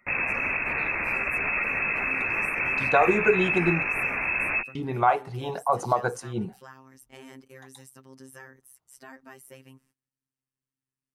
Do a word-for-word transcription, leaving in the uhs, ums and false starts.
Die darüberliegenden dienen weiterhin als Magazin.